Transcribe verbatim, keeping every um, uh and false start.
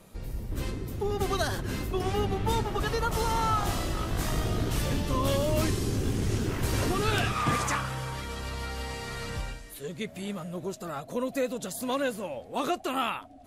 ボーボボだ。ボーボボボボーボボが出たぞ。戦闘これできちゃ。次ピーマン残したらこの程度じゃ済まねえぞ。分かったな。